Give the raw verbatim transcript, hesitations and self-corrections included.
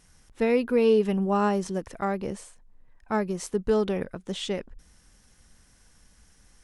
Very grave and wise looked Argus, Argus the builder of the ship.